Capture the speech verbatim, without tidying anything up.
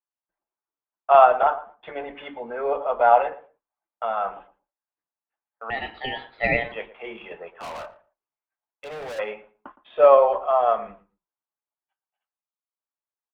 Uh, not too many people knew about it. Um, Hereditary they call it. Anyway, so um,